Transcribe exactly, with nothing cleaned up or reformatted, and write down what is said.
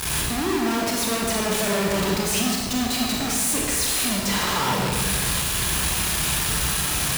You might as well tell a fellow that it is his duty to be six feet high.